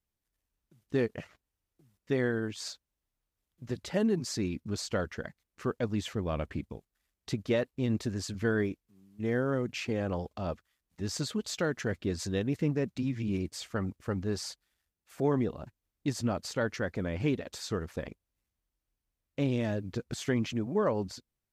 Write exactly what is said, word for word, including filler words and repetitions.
there, there's the tendency with Star Trek, for at least for a lot of people, to get into this very narrow channel of this is what Star Trek is, and anything that deviates from, from this formula is not Star Trek and I hate it, sort of thing. And Strange New Worlds